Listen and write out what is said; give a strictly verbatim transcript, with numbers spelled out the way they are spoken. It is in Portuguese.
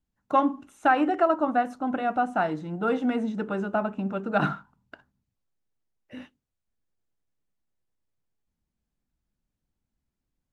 Com... Saí daquela conversa e comprei a passagem. Dois meses depois eu estava aqui em Portugal.